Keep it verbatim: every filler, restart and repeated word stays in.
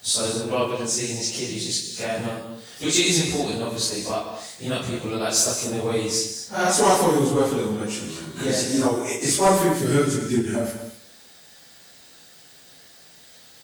So rather than seeing this kid who's just going on, which it is important obviously, but you know, people are like stuck in their ways. Uh, that's why I thought it was worth a little mention. Because yeah. you know, it's one thing for her to didn't have